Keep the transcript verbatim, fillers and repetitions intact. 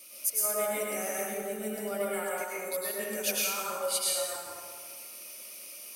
zioaren eta erregimenduaren arteko ezberdintasuna horixe da.